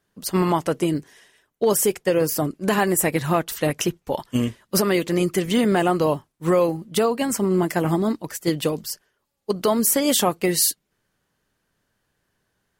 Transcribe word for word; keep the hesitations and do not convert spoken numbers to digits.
som har matat in åsikter och sånt. Det här har ni säkert hört flera klipp på. Mm. Och som har gjort en intervju mellan då Joe Rogan, som man kallar honom, och Steve Jobs. Och de säger saker